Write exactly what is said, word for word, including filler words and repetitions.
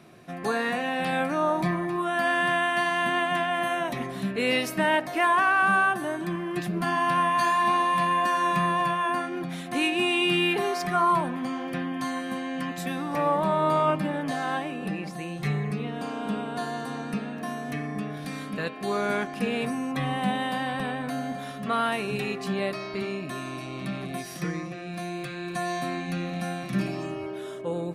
Where, oh, where is that gallant man? He is gone to organize the union, that working men might yet be free. Oh,